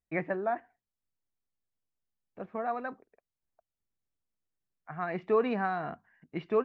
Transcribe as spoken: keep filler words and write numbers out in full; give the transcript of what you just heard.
क्या चल रहा है? तो थोड़ा मतलब, हाँ स्टोरी, हाँ स्टोरी